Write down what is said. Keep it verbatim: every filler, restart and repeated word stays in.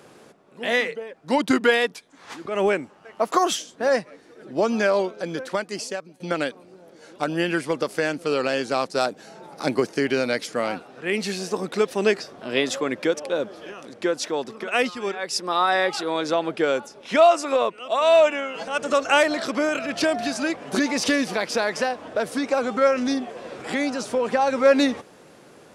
Go hey, to bed. Go to bed. You're going to win. Of course. Hey, one nil in the twenty-seventh minute. And Rangers will defend for their lives after that and go through to the next round. Rangers is toch een club van niks? Rangers is gewoon een kutclub. Een kutschot. Een eitje wordt. Ajax, maar Ajax, jongen, is allemaal kut. Gas erop! Oh, nu! Gaat het dan eindelijk gebeuren in de Champions League? Drie keer scheidsrecht, zeg ik. Bij Fika gebeurde het niet. Rangers vorig jaar gebeurde niet.